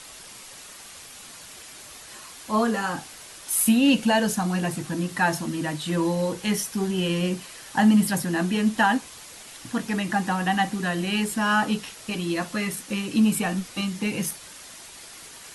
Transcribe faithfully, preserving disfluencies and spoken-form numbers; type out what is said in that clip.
Hola, sí, claro, Samuel, así fue mi caso. Mira, yo estudié administración ambiental porque me encantaba la naturaleza y quería, pues, eh, inicialmente